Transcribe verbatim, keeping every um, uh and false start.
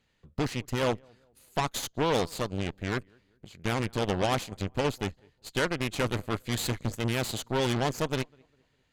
A bushy-tailed fox squirrel suddenly appeared. Mister Downey told the Washington Post they stared at each other for a few seconds. Then he asked the squirrel, "You want something?"